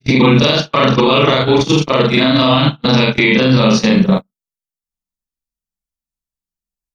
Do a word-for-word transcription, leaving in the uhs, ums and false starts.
dificultats per trobar els recursos per tirar endavant les activitats del centre.